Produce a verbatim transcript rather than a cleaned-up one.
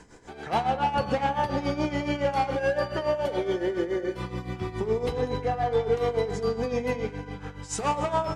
体にあれて振り返れずにその